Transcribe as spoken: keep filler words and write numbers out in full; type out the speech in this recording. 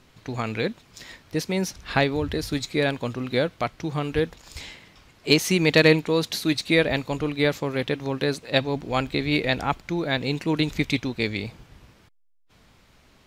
two hundred. This means high voltage switchgear and control gear part two hundred, A C metal enclosed switchgear and control gear for rated voltage above one K V and up to and including fifty-two K V.